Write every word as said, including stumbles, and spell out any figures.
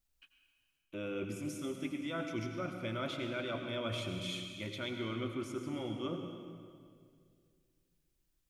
Ee, bizim sınıftaki diğer çocuklar fena şeyler yapmaya başlamış. Geçen görme fırsatım oldu.